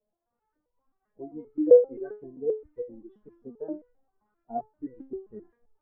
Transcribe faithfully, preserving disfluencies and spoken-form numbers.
Horiek dira erakundeek beren diskurtsoetan ahazten dituztenak.